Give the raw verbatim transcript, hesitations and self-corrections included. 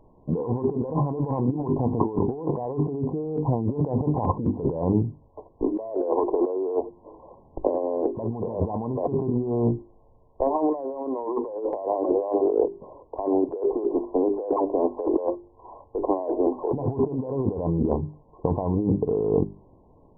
به وجود داره همه با هم متفق القول قرار شده که پنجاه درصد تخفیف بدن. بله هتل‌های بعد زمانی چطوریه؟ همون ایام نوروز برای فرهنگیان تمدیداتی پیش‌بینی کردم که انشاءالله بتونم از این فرصت. نه هتل داره رو دارم میگم. شما فرمودید